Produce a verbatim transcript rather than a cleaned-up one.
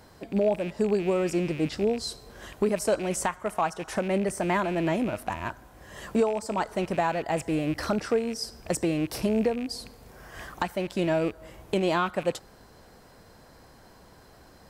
more than who we were as individuals. We have certainly sacrificed a tremendous amount in the name of that. We also might think about it as being countries, as being kingdoms. I think, you know, in the arc of the